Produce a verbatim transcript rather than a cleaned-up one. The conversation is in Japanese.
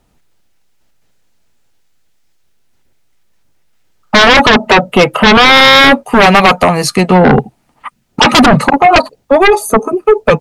あ、なかったっけ？辛くはなかったんですけど、あ、でも唐辛子、唐辛子そこに入った